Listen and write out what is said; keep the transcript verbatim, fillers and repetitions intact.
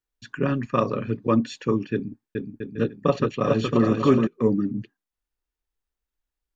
His grandfather had once told him that butterflies were a good omen.